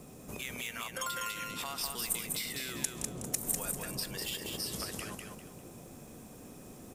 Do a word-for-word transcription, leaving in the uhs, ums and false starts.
give me an opportunity to possibly do two weapons missions if I do.